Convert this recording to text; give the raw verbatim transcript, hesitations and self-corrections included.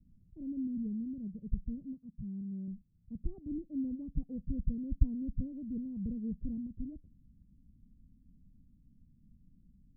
arama mirioni mĩrongo ĩtatũ na atano. Kambuni ĩno mwaka ũkĩte nĩ ĩtanyĩte gũthiĩ na mbere gũkĩra makĩria